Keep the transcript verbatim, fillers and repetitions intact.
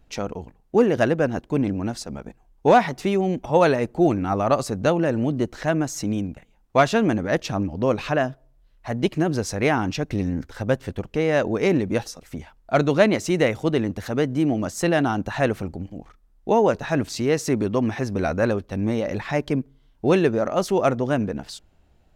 تشارأوغلو، واللي غالبا هتكون المنافسة ما بينهم. واحد فيهم هو اللي هيكون على رأس الدولة لمدة خمس سنين جاية. وعشان ما نبعدش عن موضوع الحلقة، هديك نبذة سريعة عن شكل الانتخابات في تركيا وإيه اللي بيحصل فيها. أردوغان يا سيدي هيخوض الانتخابات دي ممثلا عن تحالف الجمهور، وهو تحالف سياسي بيضم حزب العدالة والتنمية الحاكم واللي بيرأسه أردوغان بنفسه.